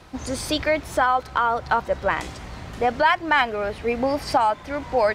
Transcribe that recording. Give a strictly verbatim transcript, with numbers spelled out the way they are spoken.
the secret salt out of the plant. The black mangroves remove salt through pores